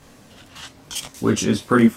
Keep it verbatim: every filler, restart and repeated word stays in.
which is pretty